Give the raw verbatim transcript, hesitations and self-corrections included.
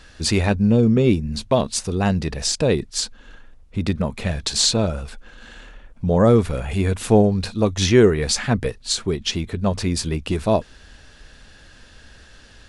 As he had no means but the landed estates, he did not care to serve. Moreover, he had formed luxurious habits which he could not easily give up.